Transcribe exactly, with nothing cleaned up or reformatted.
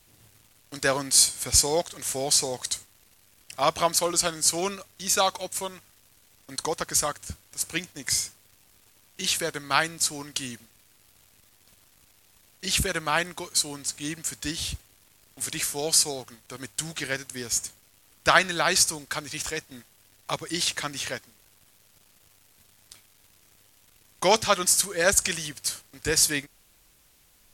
und der uns versorgt und vorsorgt. Abraham sollte seinen Sohn Isaak opfern und Gott hat gesagt, das bringt nichts. Ich werde meinen Sohn geben. Ich werde meinen Sohn geben für dich und für dich vorsorgen, damit du gerettet wirst. Deine Leistung kann dich nicht retten, aber ich kann dich retten. Gott hat uns zuerst geliebt und deswegen